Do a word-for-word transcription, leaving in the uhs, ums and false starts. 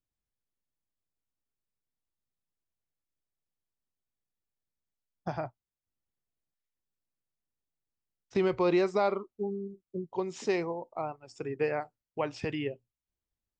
Ajá. Si me podrías dar un, un consejo a nuestra idea, ¿cuál sería?